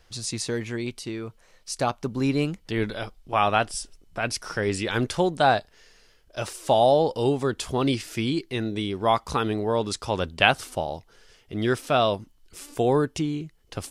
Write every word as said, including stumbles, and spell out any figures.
emergency surgery to stop the bleeding. Dude, uh, wow, that's that's crazy. I'm told that a fall over twenty feet in the rock climbing world is called a death fall, and your fell forty to